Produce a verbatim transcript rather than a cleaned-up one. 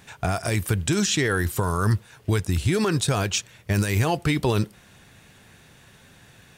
uh, a fiduciary firm with the human touch, and they help people in